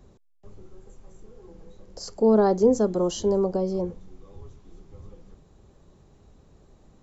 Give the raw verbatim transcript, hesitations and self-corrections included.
скоро один заброшенный магазин